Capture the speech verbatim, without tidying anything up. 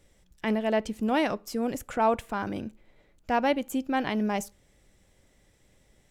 Eine relativ neue Option ist Crowdfarming. Dabei bezieht man eine meist